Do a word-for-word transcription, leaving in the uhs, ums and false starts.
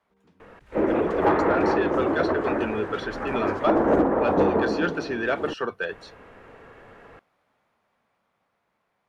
En última instància, pel cas que continuï persistint l'empat, l'adjudicació es decidirà per sorteig.